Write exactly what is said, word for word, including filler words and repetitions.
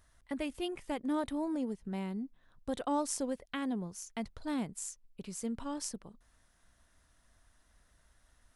And they think that not only with man, but also with animals and plants, it is impossible.